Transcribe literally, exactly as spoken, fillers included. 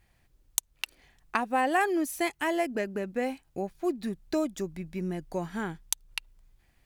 Aʋa la nu sẽ ale gbegbe be wòƒu du to dzo bibi me gɔ̃ hã.